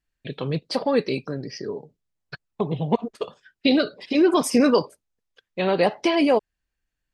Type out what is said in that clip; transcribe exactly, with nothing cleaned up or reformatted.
るとめっちゃ吠えていくんですよ。もう本当、死ぬ、死ぬぞ死ぬぞ。いや、なんかやってやるよ